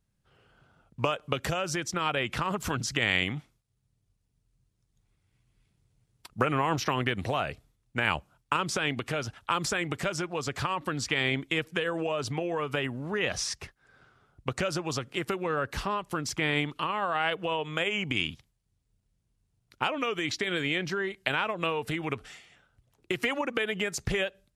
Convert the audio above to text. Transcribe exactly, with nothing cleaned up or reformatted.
But because it's not a conference game, Brennan Armstrong didn't play. Now, I'm saying because I'm saying because it was a conference game, if there was more of a risk, because it was a if it were a conference game, all right, well, maybe. I don't know the extent of the injury, and I don't know if he would have if it would have been against Pitt